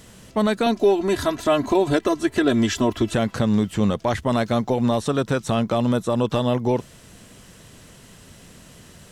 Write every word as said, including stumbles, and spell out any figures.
Պաշտպանական կողմի խնդրանքով հետաձգել է միջնորդության քննությունը։ Պաշտպանական կողմն ասել է, թե ցանկանում է ծանոթանալ գործ